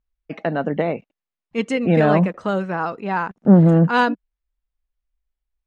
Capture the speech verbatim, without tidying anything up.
like another day. It didn't feel know? like a closeout. Yeah. Mm-hmm. Um,